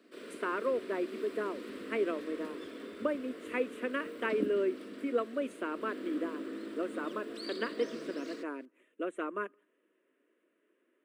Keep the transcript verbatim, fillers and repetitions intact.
สาโรคใดที่พระเจ้าให้เราไม่ได้ไม่มีชัยชนะใดเลยที่เราไม่สามารถมีได้เราสามารถชนะได้ทุกสถานการณ์เราสามารถ